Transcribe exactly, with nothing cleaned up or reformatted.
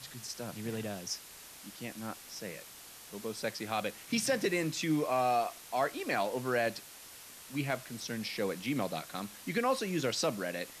Good stuff. He really does. You can't not say it. Bobo Sexy Hobbit. He sent it into uh, our email over at we have concerns show at gmail dot com. You can also use our subreddit.